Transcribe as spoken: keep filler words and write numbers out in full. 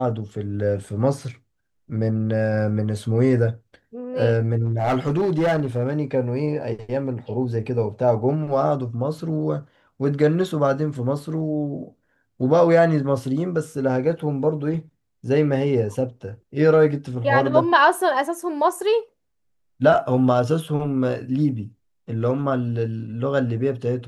قعدوا في ال- في مصر من آه، من اسمه ايه ده، آه، منين؟ من على الحدود يعني، فماني كانوا ايه ايام الحروب زي كده وبتاع، جم وقعدوا في مصر و... واتجنسوا بعدين في مصر و... وبقوا يعني مصريين، بس لهجتهم برضو ايه زي ما هي ثابتة. ايه رأيك انت في الحوار يعني هم ده؟ اصلا اساسهم مصري؟ لا، هم اساسهم ليبي، اللي هم ال- اللغة الليبية بتاعتهم.